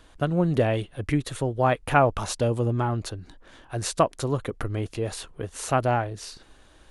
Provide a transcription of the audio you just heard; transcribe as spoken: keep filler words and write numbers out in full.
Then one day a beautiful white cow passed over the mountain, and stopped to look at Prometheus with sad eyes.